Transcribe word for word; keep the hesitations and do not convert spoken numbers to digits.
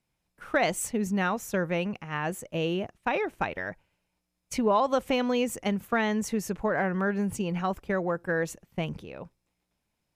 Chris, who's now serving as a firefighter. To all the families and friends who support our emergency and healthcare workers, thank you.